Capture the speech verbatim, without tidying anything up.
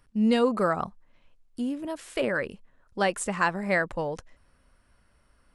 No girl, even a fairy, likes to have her hair pulled.